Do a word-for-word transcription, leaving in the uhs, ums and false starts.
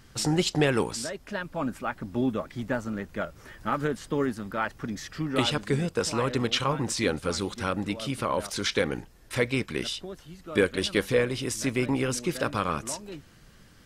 nicht mehr los. Ich habe gehört, dass Leute mit Schraubenziehern versucht haben, die Kiefer aufzustemmen. Vergeblich. Wirklich gefährlich ist sie wegen ihres Giftapparats.